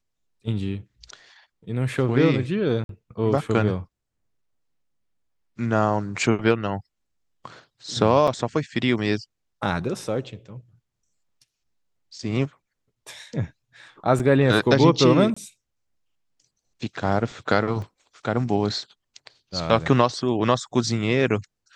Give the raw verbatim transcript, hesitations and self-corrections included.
Entendi. E não choveu no Foi dia? Ou bacana. choveu? Não, não choveu não. Hum. Só, só foi frio mesmo. Ah, deu sorte então. Sim, As galinhas a, ficou a boa, pelo gente menos? ficaram, ficaram, ficaram boas. Da Só que o hora. nosso, o nosso cozinheiro